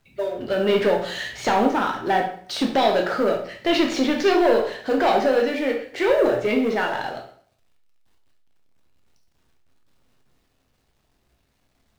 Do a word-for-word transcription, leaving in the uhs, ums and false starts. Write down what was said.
的那种想法来去报的课，但是其实最后很搞笑的就是只有我坚持下来了。